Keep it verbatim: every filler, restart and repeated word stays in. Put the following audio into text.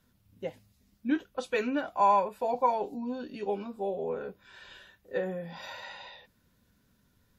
ja, nyt og spændende, og foregår ude i rummet, hvor øh, øh,